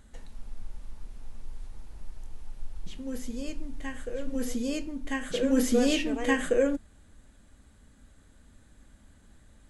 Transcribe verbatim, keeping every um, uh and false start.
Ich muss jeden Tag, ich muss jeden Tag, ich muss jeden Tag